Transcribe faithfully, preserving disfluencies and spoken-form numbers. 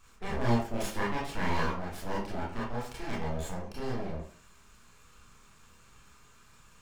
A lifeless double trial which led to a couple of cannibals and games.